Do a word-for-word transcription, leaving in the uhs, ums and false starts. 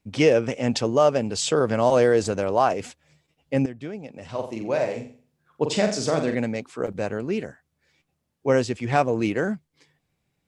give and to love and to serve in all areas of their life, and they're doing it in a healthy way, well, chances are they're going to make for a better leader. Whereas if you have a leader